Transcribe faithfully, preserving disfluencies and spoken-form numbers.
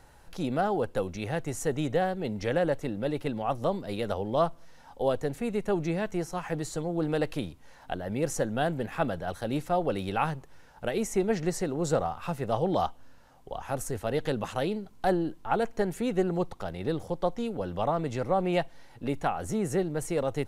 الحكيمة والتوجيهات السديدة من جلالة الملك المعظم أيده الله، وتنفيذ توجيهات صاحب السمو الملكي الأمير سلمان بن حمد الخليفة ولي العهد رئيس مجلس الوزراء حفظه الله، وحرص فريق البحرين على التنفيذ المتقن للخطط والبرامج الرامية لتعزيز المسيرة